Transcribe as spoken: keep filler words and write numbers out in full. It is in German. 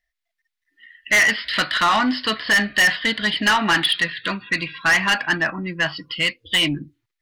Er ist Vertrauensdozent der Friedrich-Naumann-Stiftung für die Freiheit an der Universität Bremen.